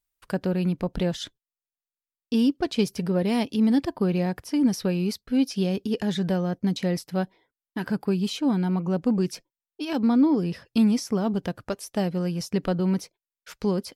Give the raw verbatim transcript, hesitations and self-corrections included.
в который не попрёшь. И, по чести говоря, именно такой реакции на свою исповедь я и ожидала от начальства. А какой еще она могла бы быть? Я обманула их и не слабо так подставила, если подумать. Вплоть